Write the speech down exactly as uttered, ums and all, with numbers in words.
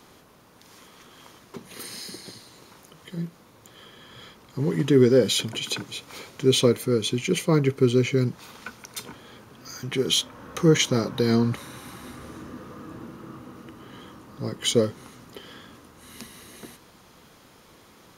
Okay. And what you do with this, I'll just do the side first, is just find your position and just push that down like so.